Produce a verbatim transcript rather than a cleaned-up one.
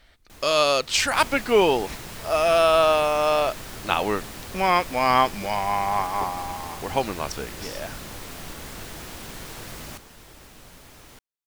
Uh, tropical. Uh, nah, we're wah wah wah. We're home in Las Vegas. Yeah.